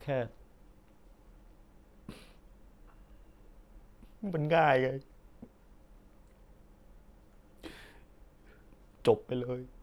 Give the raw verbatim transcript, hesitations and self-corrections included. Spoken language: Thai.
แค่มันง่ายไงจบไปเลย